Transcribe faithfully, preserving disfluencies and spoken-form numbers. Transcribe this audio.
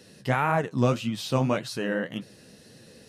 God loves you so much, Sarah, and